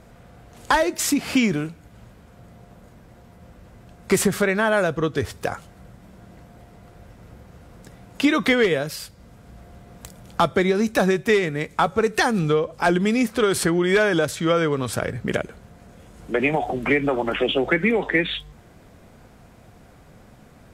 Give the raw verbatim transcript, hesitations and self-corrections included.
a exigir que se frenara la protesta. Quiero que veas a periodistas de T N apretando al ministro de Seguridad de la Ciudad de Buenos Aires. Míralo. Venimos cumpliendo con nuestros objetivos, que es